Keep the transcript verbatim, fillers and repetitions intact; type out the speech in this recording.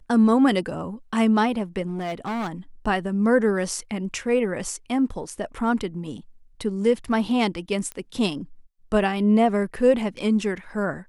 A moment ago, I might have been led on by the murderous and traitorous impulse that prompted me to lift my hand against the king, but I never could have injured her